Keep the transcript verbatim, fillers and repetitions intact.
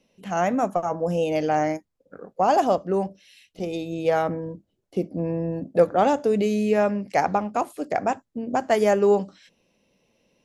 Thái mà vào mùa hè này là quá là hợp luôn. Thì um, thì um, đợt đó là tôi đi um, cả Bangkok với cả Bat Pattaya luôn.